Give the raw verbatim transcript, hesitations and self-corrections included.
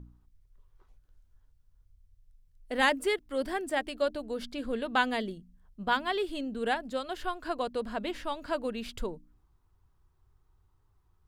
রাজ্যের প্রধান জাতিগত গোষ্ঠী হল বাঙালি, বাঙালি হিন্দুরা জনসংখ্যাগতভাবে সংখ্যাগরিষ্ঠ।